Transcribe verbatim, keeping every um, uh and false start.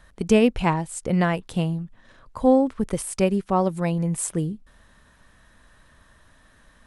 The day passed and night came, cold with a steady fall of rain and sleet.